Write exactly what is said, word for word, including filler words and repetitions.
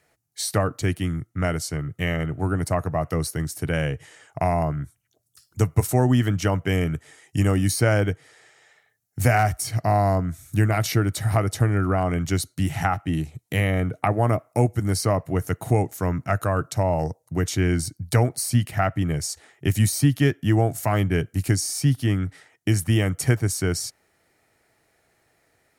start taking medicine. And we're going to talk about those things today. Um, the, before we even jump in, you know, you said that um, you're not sure to t- how to turn it around and just be happy. And I want to open this up with a quote from Eckhart Tolle, which is, don't seek happiness. If you seek it, you won't find it, because seeking is the antithesis